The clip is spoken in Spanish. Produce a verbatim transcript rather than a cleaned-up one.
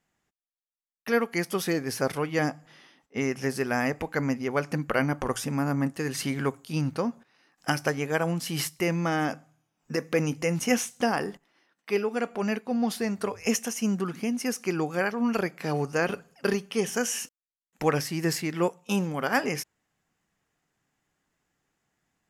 Claro que esto se desarrolla eh, desde la época medieval temprana, aproximadamente del siglo quinto, hasta llegar a un sistema de penitencias tal que logra poner como centro estas indulgencias que lograron recaudar riquezas, por así decirlo, inmorales.